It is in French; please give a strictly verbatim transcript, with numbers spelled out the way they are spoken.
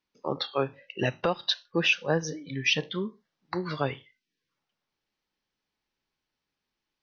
entre la porte cauchoise et le château Bouvreuil.